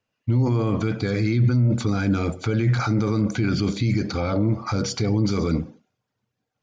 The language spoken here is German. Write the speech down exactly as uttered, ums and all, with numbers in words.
Nur wird er eben von einer völlig anderen Philosophie getragen als der unseren.